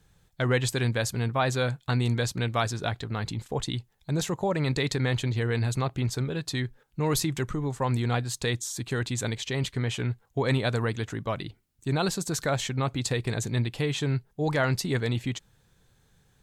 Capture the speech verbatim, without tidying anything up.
a registered investment advisor, and the Investment Advisors Act of nineteen forty, and this recording and data mentioned herein has not been submitted to, nor received approval from the United States Securities and Exchange Commission or any other regulatory body. The analysis discussed should not be taken as an indication or guarantee of any future